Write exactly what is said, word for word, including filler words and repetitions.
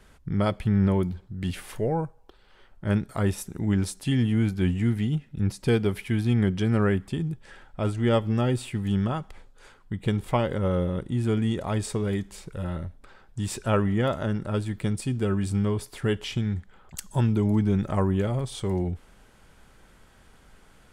mapping node before, and I will still use the U V instead of using a generated. As we have nice U V map, we can uh, easily isolate uh, this area, and as you can see, there is no stretching on the wooden area, so